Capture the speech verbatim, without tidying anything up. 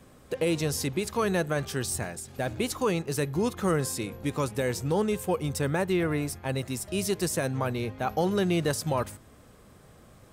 The agency Bitcoin Adventures says that Bitcoin is a good currency because there is no need for intermediaries and it is easy to send money that only need a smartphone.